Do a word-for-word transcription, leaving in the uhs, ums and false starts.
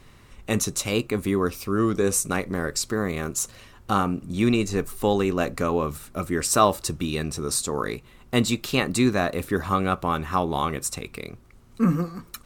And to take a viewer through this nightmare experience, um, you need to fully let go of, of yourself to be into the story. And you can't do that if you're hung up on how long it's taking. Mm-hmm.